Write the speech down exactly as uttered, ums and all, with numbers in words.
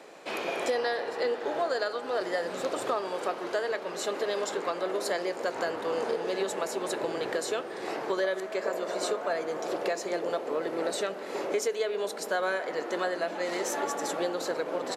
En, hubo de las dos modalidades. Nosotros como facultad de la comisión tenemos que cuando algo se alerta tanto en, en medios masivos de comunicación, poder abrir quejas de oficio para identificar si hay alguna probable violación. Ese día vimos que estaba en el tema de las redes este, subiéndose reportes